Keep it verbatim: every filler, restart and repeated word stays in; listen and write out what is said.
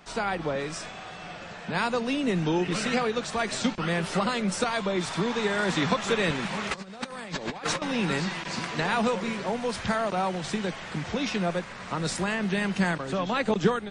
Sideways. Now the lean-in move. You see how he looks like Superman flying sideways through the air as he hooks it in. From another angle. Watch the lean-in. Now he'll be almost parallel. We'll see the completion of it on the Slam Jam camera. So Michael Jordan